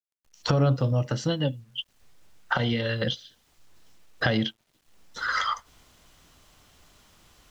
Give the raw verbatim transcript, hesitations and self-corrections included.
Toronto'nun ortasına ne bulunur? Hayır. Hayır.